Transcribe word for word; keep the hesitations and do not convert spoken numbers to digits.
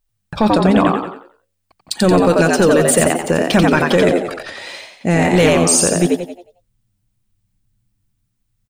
prata om idag. Hur man på ett naturligt sätt kan backa upp eh, leverns